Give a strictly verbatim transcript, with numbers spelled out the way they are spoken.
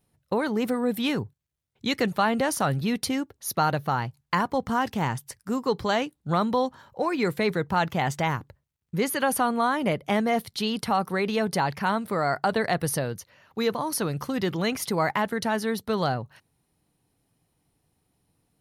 or leave a review. You can find us on YouTube, Spotify, Apple Podcasts, Google Play, Rumble, or your favorite podcast app. Visit us online at m f g talk radio dot com for our other episodes. We have also included links to our advertisers below.